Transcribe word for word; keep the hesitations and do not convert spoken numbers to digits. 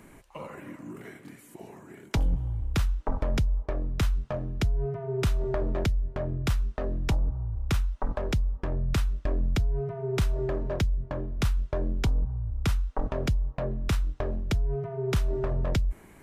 Are you ready for it?